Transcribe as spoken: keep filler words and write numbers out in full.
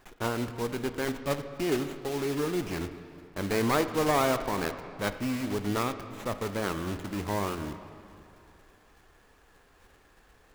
and for the defense of his holy religion, and they might rely upon it that he would not suffer them to be harmed.